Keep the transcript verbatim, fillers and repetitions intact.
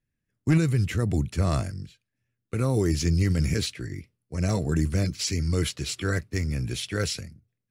We live in troubled times, but always in human history when outward events seem most distracting and distressing.